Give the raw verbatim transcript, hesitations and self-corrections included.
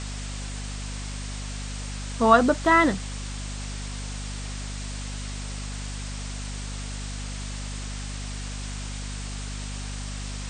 هو الباب بتاعنا.